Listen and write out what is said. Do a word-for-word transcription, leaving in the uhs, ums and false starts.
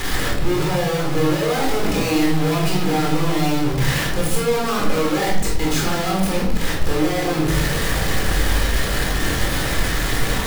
We hold Gorilla in hand, walking down the lane. The former erect and triumphant, the latter